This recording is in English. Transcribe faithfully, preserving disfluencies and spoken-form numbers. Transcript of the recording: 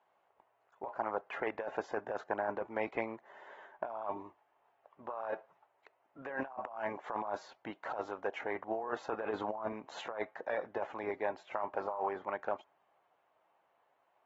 what kind of a trade deficit that's going to end up making. Um, but they're not buying from us because of the trade war, so that is one strike uh, definitely against Trump, as always, when it comes